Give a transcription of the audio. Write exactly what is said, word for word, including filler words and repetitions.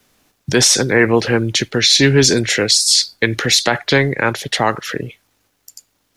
This enabled him to pursue his interests in prospecting and photography.